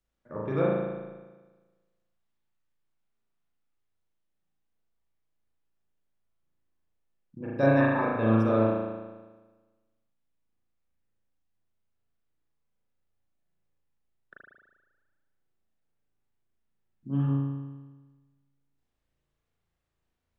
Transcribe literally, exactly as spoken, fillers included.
او كده. مستني حد مثلا. مم.